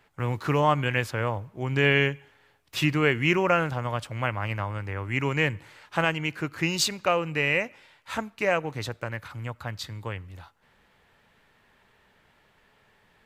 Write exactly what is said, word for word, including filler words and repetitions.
여러분, 그러한 면에서요, 오늘 디도의 위로라는 단어가 정말 많이 나오는데요, 위로는 하나님이 그 근심 가운데에 함께하고 계셨다는 강력한 증거입니다.